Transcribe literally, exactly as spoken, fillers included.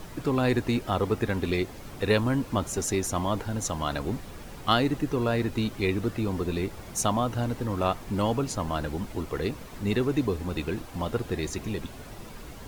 ആയിരത്തി തൊള്ളായിരത്തി അറുപത്തിരണ്ടിലെ രമൺ മഗ്സസെ സമാധാന സമ്മാനവും ആയിരത്തി തൊള്ളായിരത്തി എഴുപത്തിയൊമ്പതിലെ സമാധാനത്തിനുള്ള നോബൽ സമ്മാനവും ഉൾപ്പെടെ നിരവധി ബഹുമതികൾ മദർ തെരേസയ്ക്ക് ലഭിച്ചു.